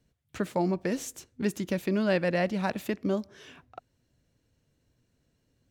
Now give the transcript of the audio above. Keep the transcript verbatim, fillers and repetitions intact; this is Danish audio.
performer bedst, hvis de kan finde ud af, hvad det er, de har det fedt med.